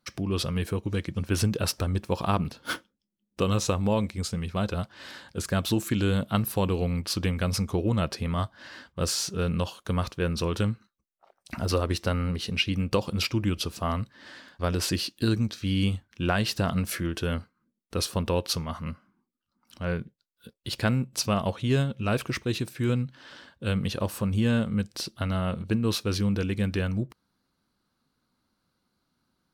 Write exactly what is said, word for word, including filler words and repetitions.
spurlos an mir vorübergeht und wir sind erst beim Mittwochabend. Donnerstagmorgen ging es nämlich weiter. Es gab so viele Anforderungen zu dem ganzen Corona-Thema, was äh, noch gemacht werden sollte. Also habe ich dann mich entschieden, doch ins Studio zu fahren, weil es sich irgendwie leichter anfühlte, das von dort zu machen. Weil ich kann zwar auch hier Live-Gespräche führen, äh, mich auch von hier mit einer Windows-Version der legendären Moop